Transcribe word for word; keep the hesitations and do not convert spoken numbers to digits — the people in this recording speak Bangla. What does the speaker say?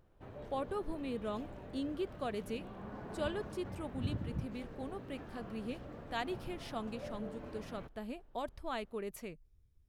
পটভূমির রং ইঙ্গিত করে যে চলচ্চিত্রগুলি পৃথিবীর কোনও প্রেক্ষাগৃহে তারিখের সঙ্গে সংযুক্ত সপ্তাহে অর্থ আয় করেছে।